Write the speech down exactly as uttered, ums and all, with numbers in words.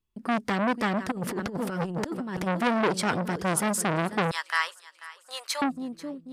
Q tám mươi tám thường phụ thuộc vào hình thức mà thành viên lựa chọn và thời gian xử lý của nhà cái. Nhìn chung, nhìn chung